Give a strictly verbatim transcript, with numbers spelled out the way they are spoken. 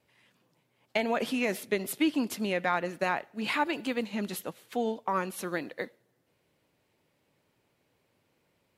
And what he has been speaking to me about is that we haven't given him just a full-on surrender.